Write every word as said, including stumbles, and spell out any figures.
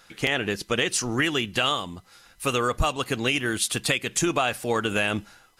candidates, but it's really dumb for the Republican leaders to take a two by four to them